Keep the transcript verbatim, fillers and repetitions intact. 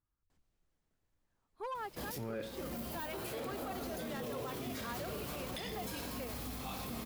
હું આજકાલ ખુશ છું કારણ કે કોઈ પણ જરૂરિયાતો માટે આરોગ્ય કેન્દ્ર નજીક છે.